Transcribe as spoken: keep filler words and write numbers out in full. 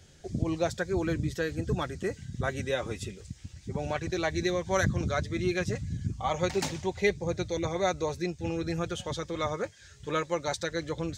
ওল গাছটাকে ওলের বীজটাকে কিন্তু মাটিতে লাগিয়ে দেওয়া হয়েছিল এবং মাটিতে লাগিয়ে দেওয়ার পর এখন গাছ বেরিয়ে গেছে। আর হয়তো দুটো ক্ষেপ হয়তো তোলা হবে, আর দশ দিন পনেরো দিন হয়তো শশা তোলা হবে। তোলার পর গাছটাকে যখন